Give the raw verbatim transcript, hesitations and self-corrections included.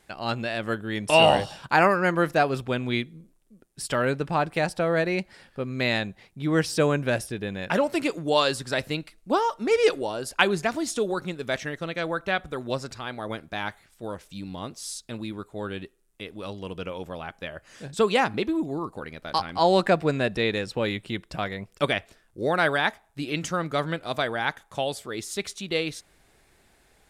on the Evergreen story. Oh. I don't remember if that was when we started the podcast already, but man, you were so invested in it. I don't think it was because I think, well, maybe it was. I was definitely still working at the veterinary clinic I worked at, but there was a time where I went back for a few months and we recorded it, a little bit of overlap there. So yeah, maybe we were recording at that time. I'll look up when that date is while you keep talking. Okay. War in Iraq. The interim government of Iraq calls for a sixty-day